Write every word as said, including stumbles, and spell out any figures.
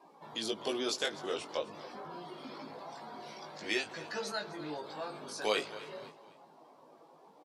И за първия сняг кога ще падне? Вие? Какъв знак би било това? Кой?